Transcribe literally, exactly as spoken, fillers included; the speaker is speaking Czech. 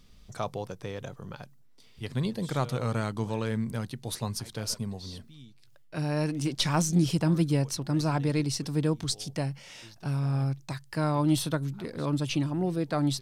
couple that they had ever met. Jak na něj tenkrát reagovali ti poslanci v té sněmovně? Část z nich je tam vidět, jsou tam záběry, když si to video pustíte, uh, tak uh, oni se tak, on začíná mluvit a oni